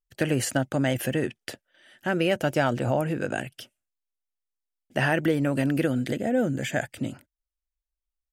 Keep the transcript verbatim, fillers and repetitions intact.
och lyssnat på mig förut. Han vet att jag aldrig har huvudvärk. Det här blir nog en grundligare undersökning.